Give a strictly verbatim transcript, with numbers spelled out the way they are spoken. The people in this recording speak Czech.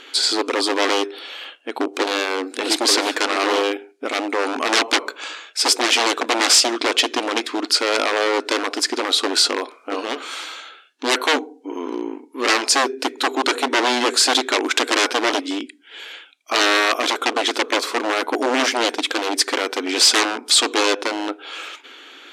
se zobrazovali jako úplně nesmyslné kanály, random a naopak se snažil jakoby na sílu tlačit ty malý tvůrce, ale tematicky to nesouviselo. Jo. Uh-huh. No jako v rámci TikToku taky baví, jak jsi říkal, už ta kreativa lidí a, a řekl bych, že ta platforma jako umožňuje teďka nejvíc kreativy, že sám v sobě ten